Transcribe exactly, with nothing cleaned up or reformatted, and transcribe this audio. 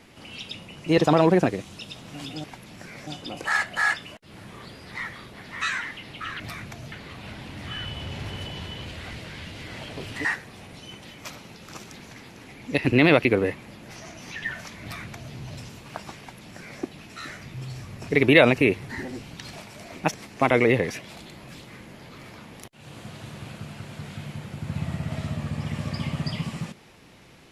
এটা চামড়া উঠে গেছে নাকি? নেমে বাকি করবে। এটা কি বিড়াল নাকি? পাটাগুলো ইয়ে হয়ে গেছে।